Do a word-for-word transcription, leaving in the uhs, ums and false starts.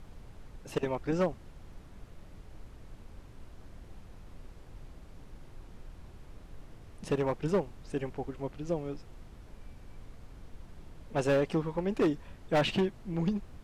Seria uma prisão. Seria uma prisão. Seria um pouco de uma prisão mesmo. Mas é aquilo que eu comentei. Eu acho que muito